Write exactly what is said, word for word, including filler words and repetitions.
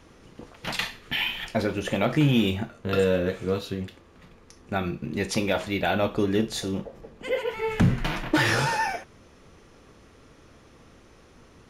Altså, du skal nok lige... Ja, jeg kan godt se. Nej, jeg tænker, fordi der er nok gået lidt tid.